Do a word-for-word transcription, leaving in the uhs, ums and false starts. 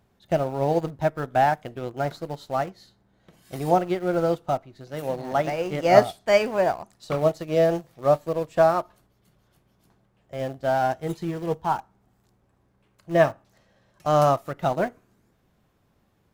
Just kind of roll the pepper back and do a nice little slice. And you want to get rid of those puppies because they will light they, it yes, up. Yes, they will. So once again, rough little chop and uh, into your little pot. Now, uh, for color,